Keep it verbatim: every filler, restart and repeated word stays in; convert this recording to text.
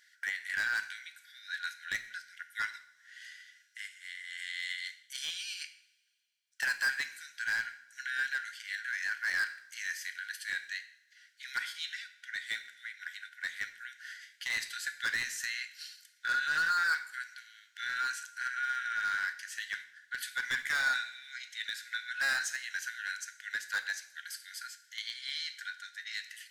aprenderá atómico de las moléculas, no recuerdo, eh, y tratar de encontrar una analogía en la vida real y decirle al estudiante, imagine, por ejemplo, imagino, por ejemplo, que esto se parece a cuando vas a, qué sé yo, al supermercado y tienes una balanza y en esa balanza pones tales y cuales cosas y tratas de identificar